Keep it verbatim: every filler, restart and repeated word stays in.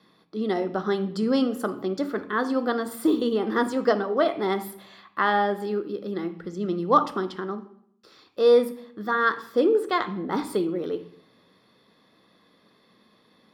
you know, behind doing something different, as you're going to see and as you're going to witness, as you, you know, presuming you watch my channel, is that things get messy, really.